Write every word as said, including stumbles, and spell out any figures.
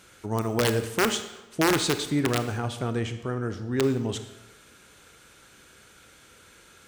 run away. That first four to six feet around the house foundation perimeter is really the most